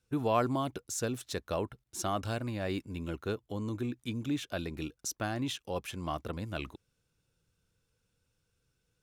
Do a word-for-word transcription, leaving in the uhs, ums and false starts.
ഒരു Walmart self checkout സാധാരണയായി നിങ്ങൾക്ക് ഒന്നുകിൽ ഇംഗ്ലീഷ് അല്ലെങ്കിൽ സ്പാനിഷ് ഓപ്ഷൻ മാത്രമേ നൽകൂ.